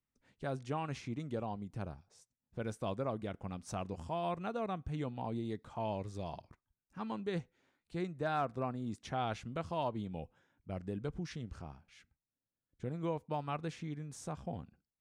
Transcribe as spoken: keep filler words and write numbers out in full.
که از جان شیرین گرامی تر است. فرستاده را گر کنم سرد و خار، ندارم پی و مایه کارزار. همان به که این درد را نیز چشم بخوابیم و بر دل بپوشیم خشم. چون این گفت با مرد شیرین سخن،